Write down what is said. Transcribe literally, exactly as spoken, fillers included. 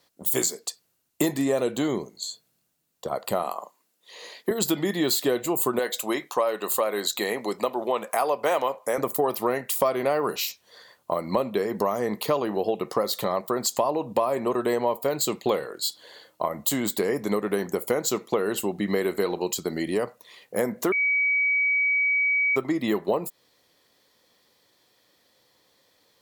Visit Indiana Dunes dot com. Here's the media schedule for next week prior to Friday's game with number one Alabama and the fourth-ranked Fighting Irish. On Monday, Brian Kelly will hold a press conference followed by Notre Dame offensive players. On Tuesday, the Notre Dame defensive players will be made available to the media. And Thursday, the media one